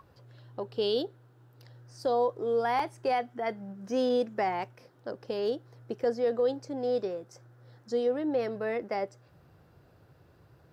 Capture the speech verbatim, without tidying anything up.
Okay, so let's get that did back, okay, because you're going to need it. Do you remember that